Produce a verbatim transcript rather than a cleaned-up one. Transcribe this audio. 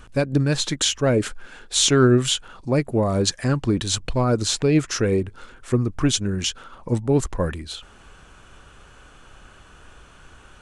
That domestic strife serves likewise amply to supply the slave trade from the prisoners of both parties.